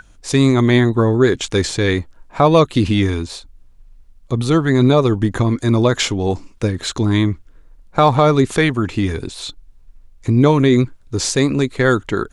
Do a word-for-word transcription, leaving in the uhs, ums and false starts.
Seeing a man grow rich, they say, "How lucky he is." Observing another become intellectual, they exclaim, "How highly favored he is." In noting the saintly character